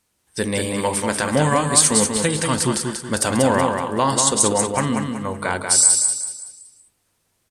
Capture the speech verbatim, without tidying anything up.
The name of Metamora is from a play titled Metamora, Last of the Wampanoags.